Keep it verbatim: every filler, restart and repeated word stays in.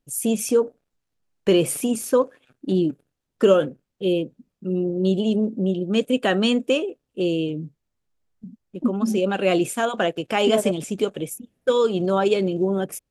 ejercicio preciso y cron- eh, mili- milimétricamente, eh, ¿cómo se Ujú. llama? Realizado para que caigas en Claro. el sitio preciso y no haya ningún accidente.